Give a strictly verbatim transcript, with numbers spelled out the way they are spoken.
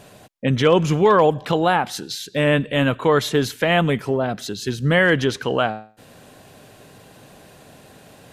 And Job's world collapses. And, and of course, his family collapses. His marriages collapse.